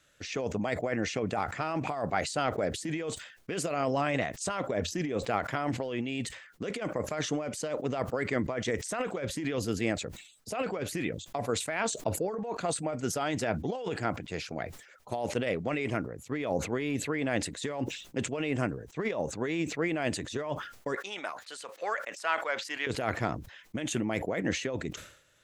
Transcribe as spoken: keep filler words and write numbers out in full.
show at the Mike Wagner Show dot com, powered by Sonic Web Studios. Visit online at Sonic Web Studios dot com for all your needs. Looking at a professional website without breaking your budget, Sonic Web Studios is the answer. Sonic Web Studios offers fast, affordable custom web designs that blow the competition away. Call today, one eight hundred, three oh three, three nine six zero. It's one eight hundred, three oh three, three nine six zero. Or email to support at Sonic Web Studios dot com. Mention the Mike Wagner Show. Get